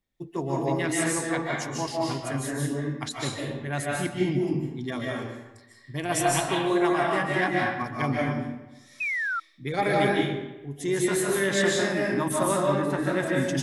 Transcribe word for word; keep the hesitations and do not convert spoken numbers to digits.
Tutto con linear zero kakatxo galtzen zuen astero. Beraz, bi puntu hilabea. Beraz, anako goera batean ja, bakana. Bigarrenik, utzi ezazue esaten gauza bat guretzat ere